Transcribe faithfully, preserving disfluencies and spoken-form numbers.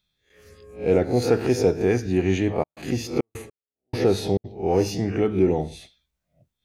Elle a consacré sa thèse, dirigée par Christophe Chasson, au Racing Club de Lens.